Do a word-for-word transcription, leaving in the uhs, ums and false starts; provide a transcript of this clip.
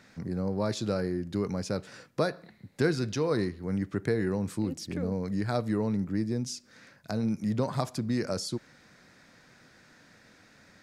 You know, why should I do it myself? But there's a joy when you prepare your own food. It's you true. know, you have your own ingredients, and you don't have to be a super